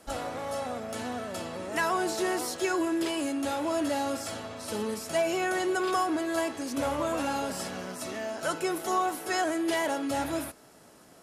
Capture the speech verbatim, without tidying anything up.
Now it's just you and me and no one else. So let's stay here in the moment like there's nowhere else. Looking for a feeling that I've never